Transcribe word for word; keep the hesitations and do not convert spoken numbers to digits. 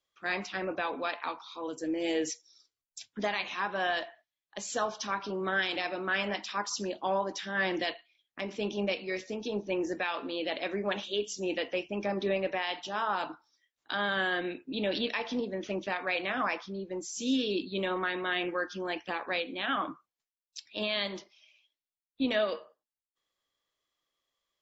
prime time about what alcoholism is, that I have a, a self-talking mind. I have a mind that talks to me all the time, that I'm thinking that you're thinking things about me, that everyone hates me, that they think I'm doing a bad job. Um, you know, I can even think that right now. I can even see, you know, my mind working like that right now. And, you know,